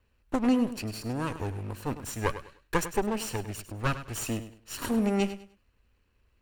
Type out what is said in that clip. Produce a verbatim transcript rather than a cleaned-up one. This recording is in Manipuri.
ꯄꯨꯛꯅꯤꯡ ꯆꯤꯡꯁꯤꯟꯅꯤꯡꯉꯥꯏ ꯑꯣꯏꯕ ꯃꯐꯝ ꯑꯁꯤꯗ ꯀꯁꯇꯃꯔ ꯁꯔꯚꯤꯁ ꯋꯥꯠꯄꯁꯤ ꯁꯥꯎꯅꯤꯡꯉꯤ꯫